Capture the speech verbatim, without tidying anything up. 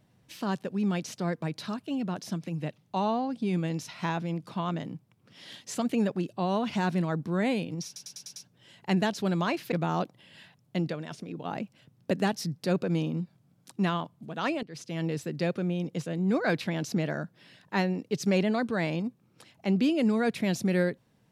thought that we might start by talking about something that all humans have in common, something that we all have in our brains, and that's one of my favorites about, and don't ask me why, but that's dopamine. Now, what I understand is that dopamine is a neurotransmitter, and it's made in our brain, and being a neurotransmitter